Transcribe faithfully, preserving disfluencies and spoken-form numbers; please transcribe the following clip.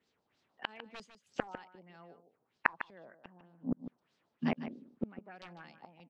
I just thought, you know, after um, I, I, my daughter and I, I